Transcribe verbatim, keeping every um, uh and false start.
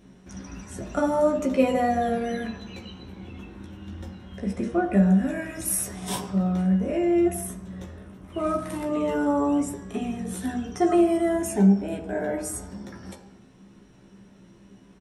So all together fifty-four dollars for this, four panels and some tomatoes, some peppers.